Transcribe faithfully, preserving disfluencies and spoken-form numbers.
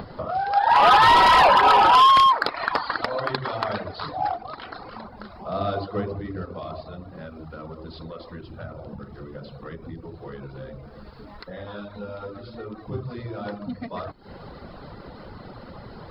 How are you guys? Uh, it's great to be here in Boston, and uh, with this illustrious panel over here. We got some great people for you today. And uh, just so quickly, I'm